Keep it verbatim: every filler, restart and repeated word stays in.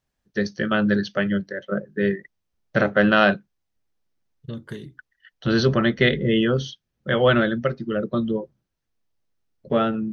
de este man del español, de, Ra- de- de Rafael Nadal. Ok. Entonces se supone que ellos, eh, bueno, él en particular, cuando,